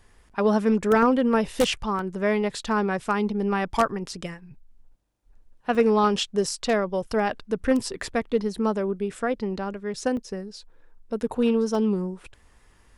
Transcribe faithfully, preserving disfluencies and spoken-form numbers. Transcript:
I will have him drowned in my fish pond the very next time I find him in my apartments again." Having launched this terrible threat, the prince expected his mother would be frightened out of her senses, but the queen was unmoved.